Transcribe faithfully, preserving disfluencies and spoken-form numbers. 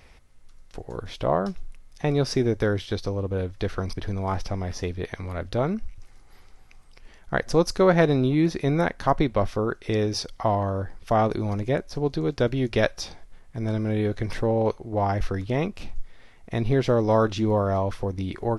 four star, and you'll see that there's just a little bit of difference between the last time I saved it and what I've done. Alright, so let's go ahead and use, in that copy buffer is our file that we want to get, so we'll do a wget, and then I'm going to do a control Y for yank, and here's our large U R L for the org